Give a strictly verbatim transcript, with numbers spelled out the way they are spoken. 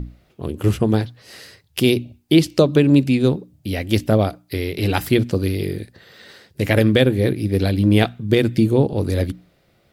o incluso más, que esto ha permitido, y aquí estaba eh, el acierto de, de Karen Berger y de la línea Vértigo o de la